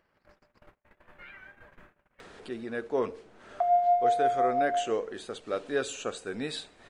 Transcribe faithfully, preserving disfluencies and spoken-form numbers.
και γυναικών, ώστε έφεραν έξω εις τας πλατείας τους ασθενείς